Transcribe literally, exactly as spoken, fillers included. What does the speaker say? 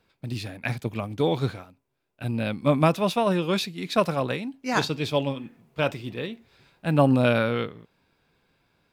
Maar die zijn echt ook lang doorgegaan. En, uh, maar, maar het was wel heel rustig. Ik zat er alleen, ja. dus dat is wel een prettig idee. En dan uh,